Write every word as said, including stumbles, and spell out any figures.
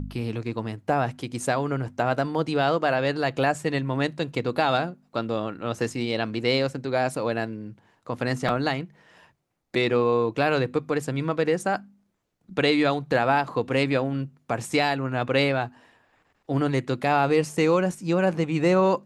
que lo que comentaba es que quizá uno no estaba tan motivado para ver la clase en el momento en que tocaba, cuando no sé si eran videos en tu caso o eran conferencias online, pero claro, después por esa misma pereza, previo a un trabajo, previo a un parcial, una prueba, uno le tocaba verse horas y horas de video